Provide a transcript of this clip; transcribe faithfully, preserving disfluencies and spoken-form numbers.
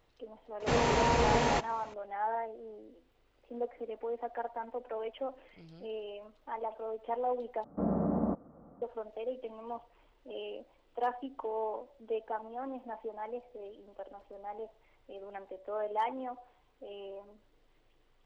que nuestra lengua está tan abandonada y siento que se le puede sacar tanto provecho uh-huh. eh, al aprovechar la ubicación de frontera y tenemos eh, tráfico de camiones nacionales e internacionales eh, durante todo el año. Eh,